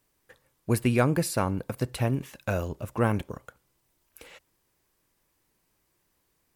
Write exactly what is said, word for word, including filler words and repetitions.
was the younger son of the tenth Earl of Grandbrook.